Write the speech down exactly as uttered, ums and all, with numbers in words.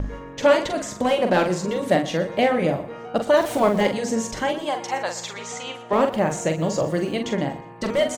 trying to explain about his new venture, Aereo, a platform that uses tiny antennas to receive broadcast signals over the internet. DeMint's